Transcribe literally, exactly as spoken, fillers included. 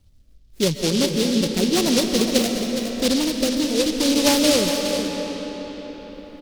என் பொண்ணுக்கு இந்த கல்யாணமே பிடிக்கல. திருமணத்தை ஓடி போயிடுவாளே.